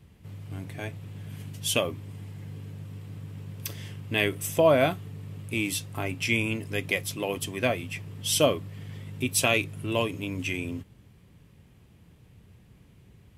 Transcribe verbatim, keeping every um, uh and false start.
Okay, so now fire is a gene that gets lighter with age, so it's a lightning gene.